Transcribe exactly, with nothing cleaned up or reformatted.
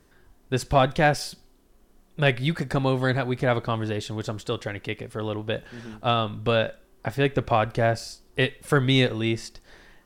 This podcast, like you could come over and have, we could have a conversation, which I'm still trying to kick it for a little bit. Mm-hmm. Um, but I feel like the podcast, it for me at least,